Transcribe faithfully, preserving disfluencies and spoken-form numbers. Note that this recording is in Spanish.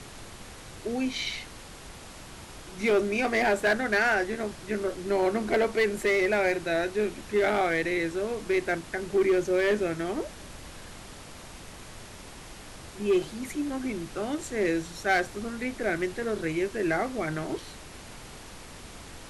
Uy, Dios mío, me dejaste anonada. Yo no, yo no, no, nunca lo pensé, la verdad. Yo que iba a ver eso. Ve tan, tan curioso eso, ¿no? Viejísimos entonces. O sea, estos son literalmente los reyes del agua, ¿no?